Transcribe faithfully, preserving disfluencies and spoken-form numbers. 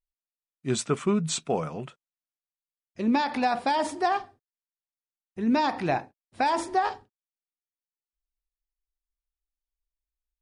Is the food spoiled? الماكلة فاسدة؟ الماكلة فاسدة؟